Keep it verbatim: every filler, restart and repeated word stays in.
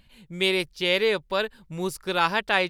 मेरे चेह्‌रे उप्पर मुसकराहट आई